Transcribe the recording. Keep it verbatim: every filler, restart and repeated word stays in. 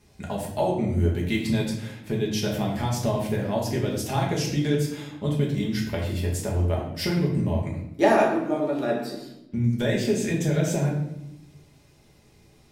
Auf Augenhöhe begegnet, findet Stefan Kastorf, der Herausgeber des Tagesspiegels, und mit ihm spreche ich jetzt darüber. Schönen guten Morgen. Ja, guten Morgen nach Leipzig. Welches Interesse hat...